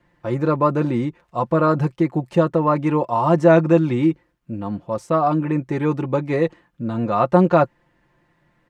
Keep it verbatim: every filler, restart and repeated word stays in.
ಹೈದ್ರಾಬಾದಲ್ಲಿ ಅಪರಾಧಕ್ಕೆ ಕುಖ್ಯಾತವಾಗಿರೋ ಆ ಜಾಗ್ದಲ್ಲಿ ನಮ್ ಹೊಸ ಅಂಗ್ಡಿನ್ ತೆರ್ಯೋದ್ರ್ ಬಗ್ಗೆ ನಂಗ್ ಆತಂಕ ಆಗ್ತಿದೆ.